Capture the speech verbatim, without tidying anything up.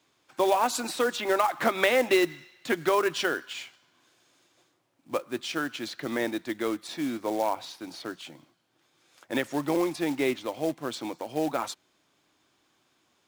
The lost and searching are not commanded to go to church, but the church is commanded to go to the lost and searching. And if we're going to engage the whole person with the whole gospel,